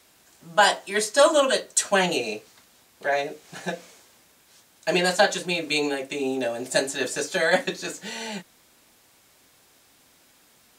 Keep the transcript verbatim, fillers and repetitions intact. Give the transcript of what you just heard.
but you're still a little bit twangy, right? I mean, that's not just me being like the, you know, insensitive sister. It's just...